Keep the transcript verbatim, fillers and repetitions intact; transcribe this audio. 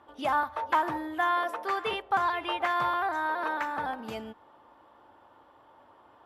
யா அல்லாஹ் ஸ்துதி பாடிடாம்.